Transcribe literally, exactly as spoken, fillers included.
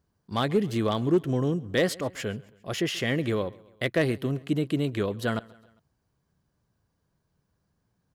मागीर जिवामृत म्हणून best option, अशें शेण घेवप, एका हेतूंत कितें कितें घेवप जाणा